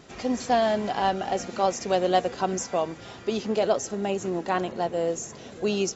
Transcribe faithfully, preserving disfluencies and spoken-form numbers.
Concern um, as regards to where the leather comes from, but you can get lots of amazing organic leathers. We use